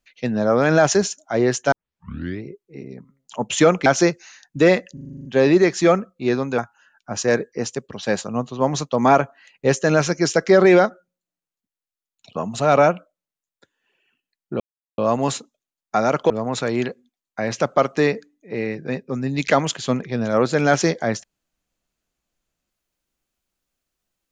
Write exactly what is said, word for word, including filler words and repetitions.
generador de enlaces, hay esta eh, opción que hace de redirección y es donde va a hacer este proceso, ¿no? Entonces vamos a tomar este enlace que está aquí arriba, lo vamos a agarrar, lo, lo vamos a dar, vamos a ir a esta parte eh, de, donde indicamos que son generadores de enlace, a este